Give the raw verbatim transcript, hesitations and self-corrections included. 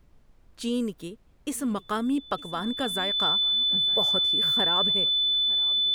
چین کے اس مقامی پکوان کا ذائقہ بہت ہی خراب ہے۔